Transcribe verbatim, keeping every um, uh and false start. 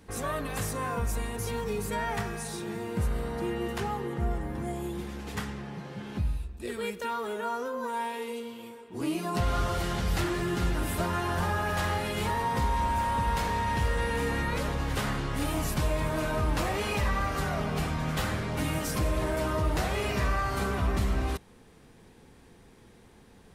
Turn ourselves into these ashes. Did we throw it all away? Did we throw it all away? We walk through the fire. Is there a way out? Is there a way out?